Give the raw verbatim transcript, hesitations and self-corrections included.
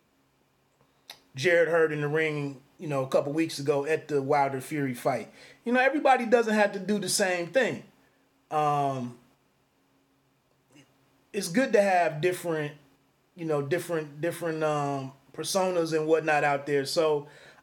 Jarrett Hurd in the ring, you know, a couple weeks ago at the Wilder Fury fight. You know, everybody doesn't have to do the same thing. Um, it's good to have different, you know, different different um, personas and whatnot out there. So